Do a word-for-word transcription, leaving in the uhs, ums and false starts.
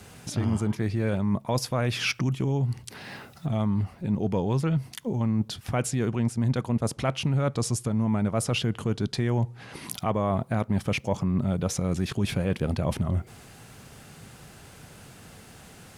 Deswegen oh. sind wir hier im Ausweichstudio ähm, in Oberursel. Und falls ihr übrigens im Hintergrund was platschen hört, das ist dann nur meine Wasserschildkröte Theo. Aber er hat mir versprochen, äh, dass er sich ruhig verhält während der Aufnahme.